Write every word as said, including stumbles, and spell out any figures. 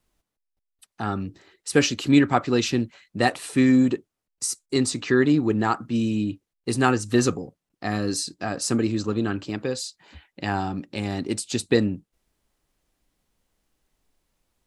um, especially commuter population, that food insecurity would not be, is not as visible as uh, somebody who's living on campus. Um, and it's just been